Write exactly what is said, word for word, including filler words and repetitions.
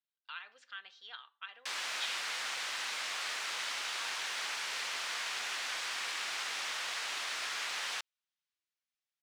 I was kind of here. I don't know.